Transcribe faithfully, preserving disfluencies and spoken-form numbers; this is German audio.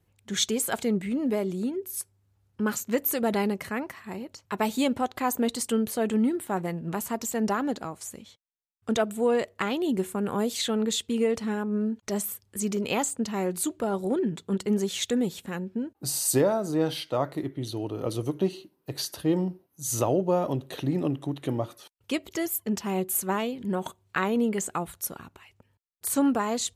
Du stehst auf den Bühnen Berlins, machst Witze über deine Krankheit, aber hier im Podcast möchtest du ein Pseudonym verwenden. Was hat es denn damit auf sich? Und obwohl einige von euch schon gespiegelt haben, dass sie den ersten Teil super rund und in sich stimmig fanden. Sehr, sehr starke Episode. Also wirklich extrem sauber und clean und gut gemacht. Gibt es in Teil zwei noch einiges aufzuarbeiten. Zum Beispiel